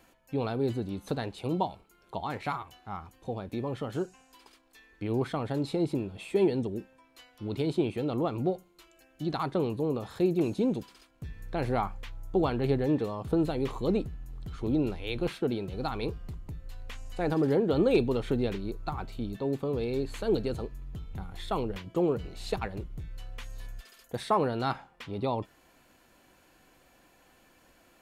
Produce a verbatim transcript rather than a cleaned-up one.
用来为自己刺探情报、搞暗杀啊，破坏敌方设施。比如上杉谦信的轩辕族、武田信玄的乱波、伊达正宗的黑镜金族。但是啊，不管这些忍者分散于何地，属于哪个势力、哪个大名，在他们忍者内部的世界里，大体都分为三个阶层啊：上忍、中忍、下忍。这上忍呢，也叫